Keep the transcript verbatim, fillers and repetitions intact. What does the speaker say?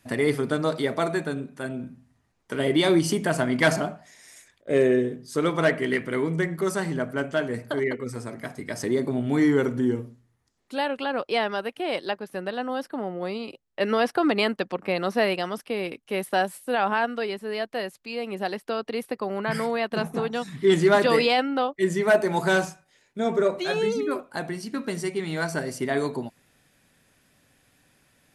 estaría disfrutando y aparte tan, tan- traería visitas a mi casa eh, solo para que le pregunten cosas y la planta les diga cosas sarcásticas. Sería como muy divertido. Claro, claro. Y además de que la cuestión de la nube es como muy, eh, no es conveniente porque, no sé, digamos que, que estás trabajando y ese día te despiden y sales todo triste con una nube atrás tuyo, Y encima te, lloviendo. encima te mojas. No, pero al Sí. principio, al principio pensé que me ibas a decir algo como